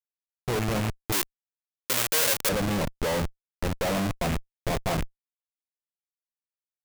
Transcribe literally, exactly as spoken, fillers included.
Academy of Law and dalam